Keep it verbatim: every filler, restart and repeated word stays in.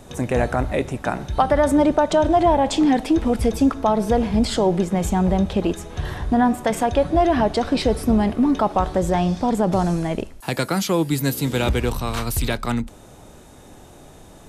Ընկերական էթիկան։ Պատերազմների պատճառները առաջին հերթին փորձեցինք պարզել հենց շոու բիզնեսյան դեմքերից։ Նրանց տեսակետները հաճախ հիշեցնում են մանկապարտեզային պարզաբանումների։ Հայկական շոու բիզնեսին վերաբերող խաղաղասիրական